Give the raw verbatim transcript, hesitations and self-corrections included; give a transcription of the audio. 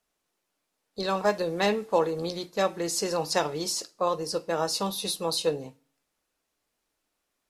Il en va de même pour les militaires blessés en service hors des opérations susmentionnées.